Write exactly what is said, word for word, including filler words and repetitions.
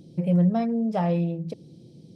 thì mình mang giày